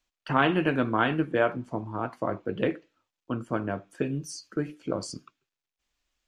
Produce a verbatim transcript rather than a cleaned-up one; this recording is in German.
Teile der Gemeinde werden vom Haardwald bedeckt und von der Pfinz durchflossen.